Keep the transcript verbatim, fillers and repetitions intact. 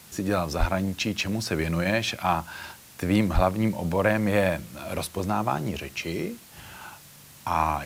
si dělal v zahraničí, čemu se věnuješ a tvým hlavním oborem je rozpoznávání řeči a